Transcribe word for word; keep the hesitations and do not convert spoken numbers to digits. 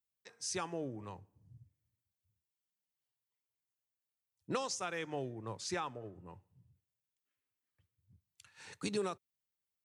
siamo uno. Non saremo uno, siamo uno. Quindi una